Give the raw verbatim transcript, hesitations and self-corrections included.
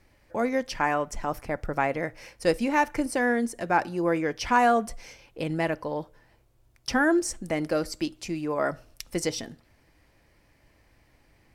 or your child's healthcare provider. So if you have concerns about you or your child in medical terms, then go speak to your physician.